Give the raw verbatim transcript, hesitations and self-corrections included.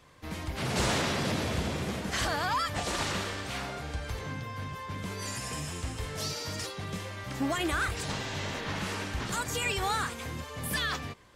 Why not? I'll cheer you on!